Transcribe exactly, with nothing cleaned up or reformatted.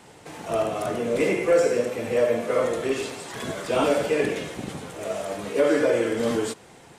Uh, you know, any president can have incredible visions. John F. Kennedy, um, everybody remembers